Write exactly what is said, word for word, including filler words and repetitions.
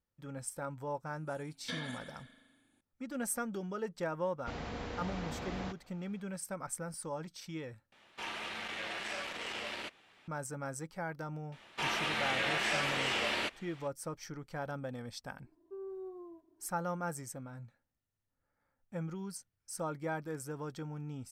میدونستم واقعا برای چی اومدم. میدونستم دنبال جوابم، اما مشکل این بود که نمیدونستم اصلا سوالی چیه. مزه مزه کردم و گوشی رو برداشتم و توی واتساپ شروع کردم به نوشتن. سلام عزیز من. امروز سالگرد ازدواجمون نیست.